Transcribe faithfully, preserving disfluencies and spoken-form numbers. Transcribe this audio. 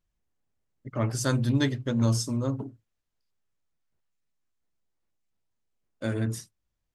Kanka sen dün de gitmedin aslında. Evet.